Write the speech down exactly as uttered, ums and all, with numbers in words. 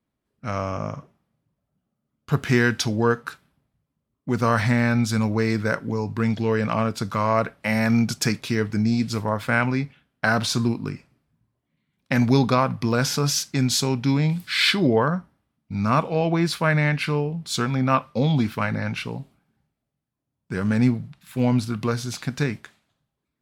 uh, prepared to work with our hands in a way that will bring glory and honor to God and take care of the needs of our family? Absolutely. And will God bless us in so doing? Sure. Not always financial, certainly not only financial. There are many forms that blessings can take.